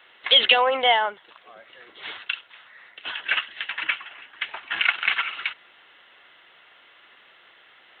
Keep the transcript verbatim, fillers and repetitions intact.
is going down.